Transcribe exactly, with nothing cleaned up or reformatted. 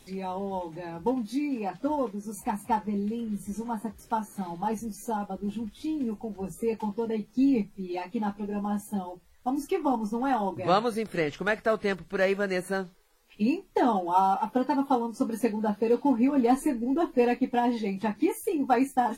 Bom dia, Olga. Bom dia a todos os cascavelenses. Uma satisfação. Mais um sábado juntinho com você, com toda a equipe aqui na programação. Vamos que vamos, não é, Olga? Vamos em frente. Como é que tá o tempo por aí, Vanessa? Então, a, a Fran estava falando sobre segunda-feira. Eu corri olhar segunda-feira aqui pra gente. Aqui sim vai estar